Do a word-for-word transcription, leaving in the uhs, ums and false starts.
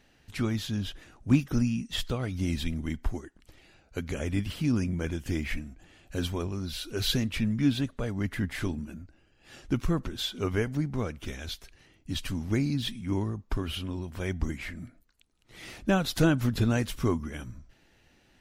Joyce's weekly stargazing report, a guided healing meditation, as well as Ascension music by Richard Schulman. The purpose of every broadcast is to raise your personal vibration. Now it's time for tonight's program.